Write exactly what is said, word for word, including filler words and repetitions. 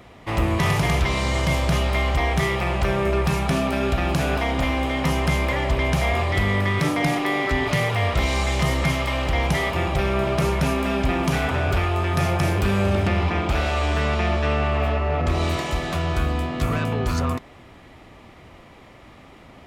Rebels on